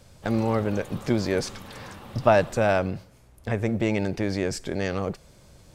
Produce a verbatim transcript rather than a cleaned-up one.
I'm more of an enthusiast, but um, I think being an enthusiast in analog